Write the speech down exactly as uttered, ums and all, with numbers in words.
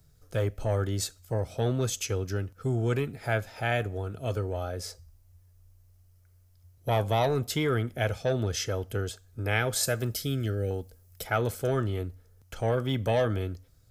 Day parties for homeless children who wouldn't have had one otherwise. While volunteering at homeless shelters, now seventeen-year-old Californian Tarvi Barman